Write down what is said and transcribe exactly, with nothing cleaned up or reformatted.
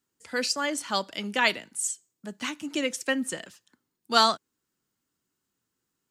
personalized help and guidance, but that can get expensive. Well,